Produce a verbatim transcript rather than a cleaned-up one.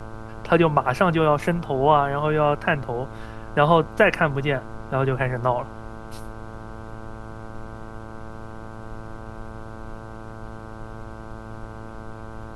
他就马上就要伸头啊，然后要探头，然后再看不见，然后就开始闹了。